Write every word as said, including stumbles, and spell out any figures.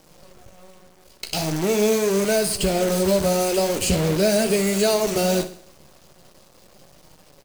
امون از کرب و بلا شده قیامت